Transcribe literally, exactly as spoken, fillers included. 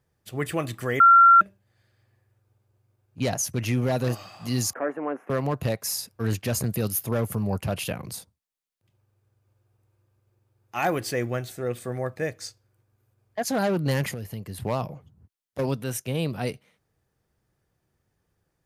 So which one's great? Yes. Would you rather does Carson Wentz throw more picks or does Justin Fields throw for more touchdowns? I would say Wentz throws for more picks. That's what I would naturally think as well. But with this game, I